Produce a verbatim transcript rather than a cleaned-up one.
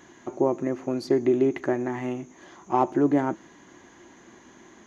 आपको अपने फ़ोन से डिलीट करना है। आप लोग यहाँ